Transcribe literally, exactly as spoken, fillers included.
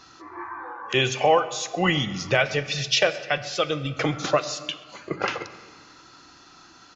His heart squeezed as if his chest had suddenly compressed.